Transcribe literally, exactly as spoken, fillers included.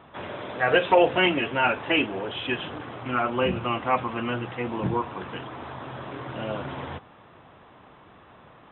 Now this whole thing is not a table, it's just, you know, I've laid it on top of another table to work with it. Uh,